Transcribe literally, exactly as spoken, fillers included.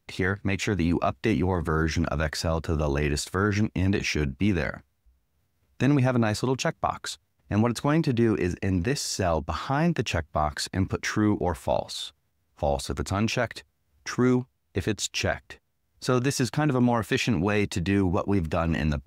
here, make sure that you update your version of Excel to the latest version, and it should be there. Then we have a nice little checkbox. And what it's going to do is in this cell behind the checkbox, input true or false. False if it's unchecked, true if it's checked. So this is kind of a more efficient way to do what we've done in the